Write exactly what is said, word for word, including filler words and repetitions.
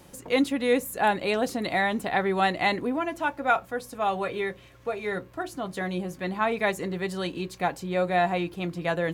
Let's introduce um, Ailish and Aaron to everyone, and we want to talk about, first of all, what your what your personal journey has been, how you guys individually each got to yoga, how you came together,